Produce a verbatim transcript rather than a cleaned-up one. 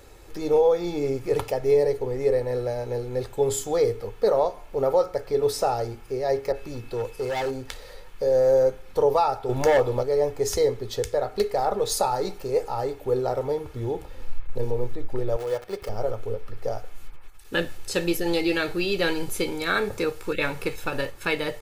di noi ricadere, come dire, nel, nel, nel consueto, però una volta che lo sai e hai capito e hai eh, trovato un modo magari anche semplice per applicarlo, sai che hai quell'arma in più, nel momento in cui la vuoi applicare la puoi applicare. Ma c'è bisogno di una guida, un insegnante, oppure anche il fai da, fai da